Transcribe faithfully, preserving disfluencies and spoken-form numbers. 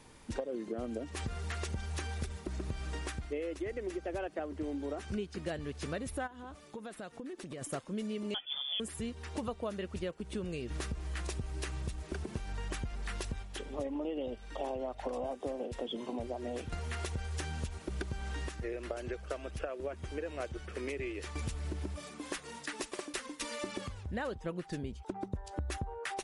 para Uganda. Eh, je ndi mu gisagara cya Bujumbura. Ni ikiganiro kimara isaha kuva saa kumi kugera saa kumi n'imwe munsi kuva kuwa mbere kugera ku cyumweru. Muri leta ya Colorado leta zunze ubumwe za Amerika. Eh, mbanje kuramutsa abo batumire mwadutumiriye. Nawe turagutumiye.